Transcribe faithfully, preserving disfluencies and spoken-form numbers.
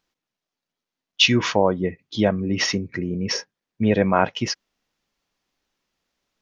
Ĉiufoje, kiam li sin klinis, mi rimarkis